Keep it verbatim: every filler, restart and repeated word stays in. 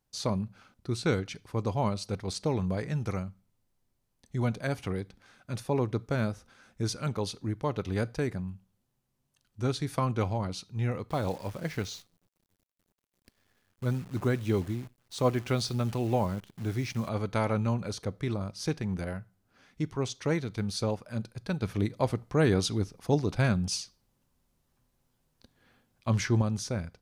son to search for the horse that was stolen by Indra. He went after it and followed the path his uncles reportedly had taken. Thus he found the horse near a pile of ashes. When the great yogi saw the transcendental Lord, the Vishnu avatar known as Kapila, sitting there, he prostrated himself and attentively offered prayers with folded hands. Anshuman said,